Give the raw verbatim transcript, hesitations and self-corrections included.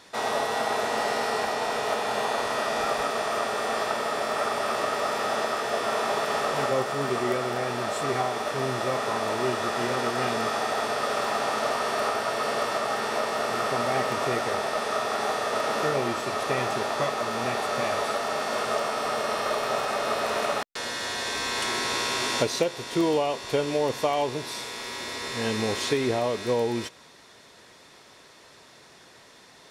I'll go through to the other end and see how it cleans up on the ridge at the other end. I'll come back and take a fairly substantial cut on the next pass. I set the tool out ten more thousandths and we'll see how it goes.